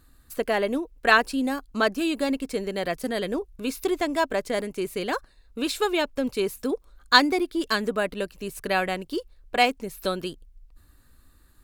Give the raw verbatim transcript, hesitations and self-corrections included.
పుస్తకాలను, ప్రాచీన, మధ్యయుగానికి చెందిన రచనలను విస్తృతంగా ప్రచారం చేసేలా విశ్వవ్యాప్తం చేస్తూ అందరికీ అందుబాటులోకి తీసుకురావడానికి ప్రయత్నిస్తోంది.